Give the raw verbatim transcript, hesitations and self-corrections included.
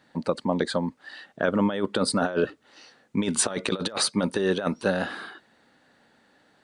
Att man liksom, även om man gjort en sån här mid-cycle adjustment i ränte